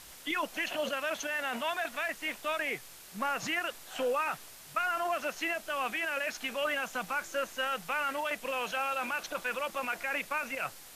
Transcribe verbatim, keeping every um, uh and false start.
И отлично завършване на номер двадесет и втори Мазир Сола. два на нула за синята лавина. Левски води на Сапак с два на нула и продължава да мачка в Европа, макар и в Азия.